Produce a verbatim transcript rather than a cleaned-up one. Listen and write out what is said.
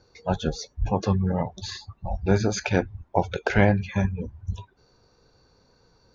such as Potter's Rock, or Laser's Cap of the Grand Canyon.